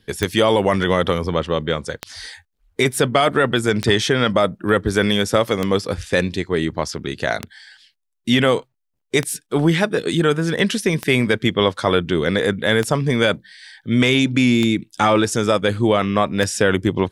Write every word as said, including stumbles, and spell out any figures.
Yes, if y'all are wondering why we're talking so much about Beyonce, it's about representation, about representing yourself in the most authentic way you possibly can. You know, it's we have the, you know, there's an interesting thing that people of color do, and it, and it's something that maybe our listeners out there who are not necessarily people of